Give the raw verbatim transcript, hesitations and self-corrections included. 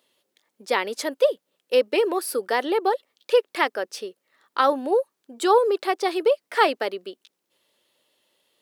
ଜାଣିଛନ୍ତି, ଏବେ ମୋ ସୁଗାର ଲେବଲ୍ ଠିକ୍‌ଠାକ୍ ଅଛି, ଆଉ ମୁଁ ଯୋଉ ମିଠା ଚାହିଁବି ଖାଇପାରିବି ।